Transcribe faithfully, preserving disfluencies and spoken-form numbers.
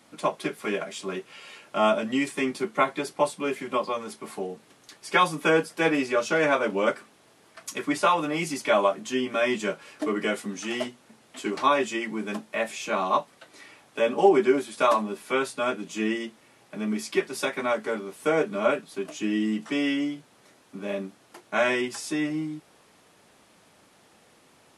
a top tip for you actually. Uh, a new thing to practice, possibly if you've not done this before. Scales and thirds, dead easy. I'll show you how they work. If we start with an easy scale like G major, where we go from G to high G with an F sharp, then all we do is we start on the first note, the G, and then we skip the second note, go to the third note, so G, B, then A, C,